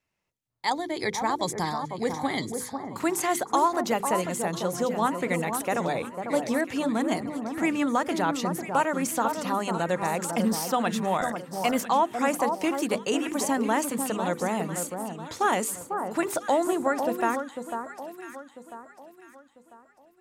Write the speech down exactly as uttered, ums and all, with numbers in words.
Elevate your travel style with Quince. Quince has all the jet-setting essentials you'll want for your next getaway, like European linen, premium luggage options, buttery soft Italian leather bags, and so much more. And is all priced at fifty to eighty percent less than similar brands. Plus, Quince only works with factories.